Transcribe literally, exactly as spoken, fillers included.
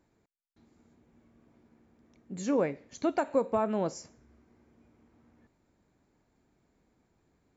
джой что такое понос